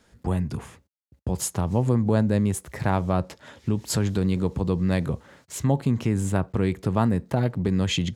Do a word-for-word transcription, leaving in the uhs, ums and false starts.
błędów. Podstawowym błędem jest krawat lub coś do niego podobnego. Smoking jest zaprojektowany tak, by nosić